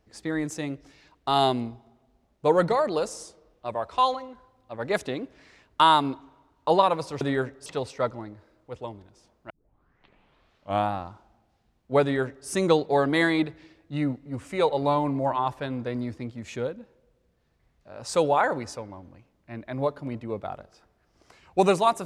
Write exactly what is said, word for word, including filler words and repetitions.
experiencing. Um, but regardless of our calling, of our gifting, um, a lot of us are whether you're still struggling with loneliness. Right? Uh, whether you're single or married, you, you feel alone more often than you think you should. Uh, so why are we so lonely? And, and what can we do about it? Well, there's lots of